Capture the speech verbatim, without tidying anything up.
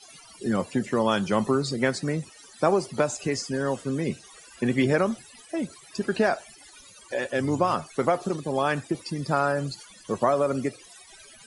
you know, future line jumpers against me, that was the best case scenario for me. And if he hit them, hey, tip your cap and, and move on. But if I put him at the line fifteen times, or if I let him get